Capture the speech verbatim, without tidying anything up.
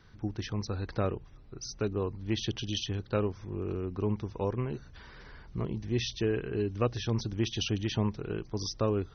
pół tysiąca hektarów. Z tego dwieście trzydzieści hektarów gruntów ornych, no i dwieście, dwa tysiące dwieście sześćdziesiąt pozostałych